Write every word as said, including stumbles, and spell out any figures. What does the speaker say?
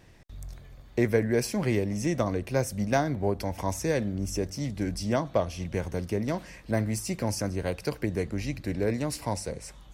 Évaluation réalisée dans les classes bilingues breton-français à l'initiative de Dian par Gilbert Dalgalian, linguistique ancien directeur pédagogique de l'Alliance française.